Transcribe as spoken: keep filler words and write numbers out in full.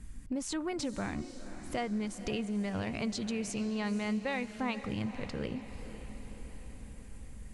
Mister Winterbourne, said Miss Daisy Miller, introducing the young man very frankly and prettily.